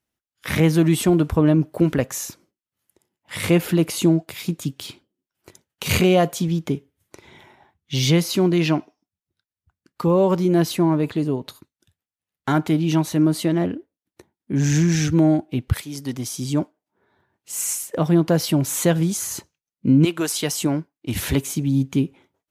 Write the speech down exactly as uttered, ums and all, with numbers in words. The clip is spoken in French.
résolution de problèmes complexes, réflexion critique, créativité, gestion des gens, coordination avec les autres, intelligence émotionnelle, jugement et prise de décision, orientation service, négociation et flexibilité